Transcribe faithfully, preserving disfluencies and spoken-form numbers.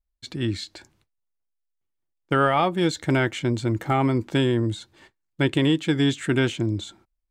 east. There are obvious connections and common themes linking each of these traditions,